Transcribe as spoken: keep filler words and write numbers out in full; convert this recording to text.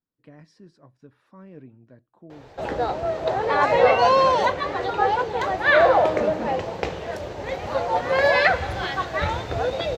gases of the firing that caused